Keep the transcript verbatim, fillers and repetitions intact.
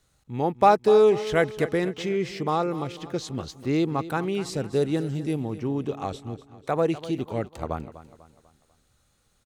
مونپا تہٕ شرٛڈکپین چھِ شُمال مشرقس منٛز تہِ مقٲمی سردٲرین ہٕنٛدِ موٗجوٗد آسنُک تواریخی ریکارڈ تھاوان۔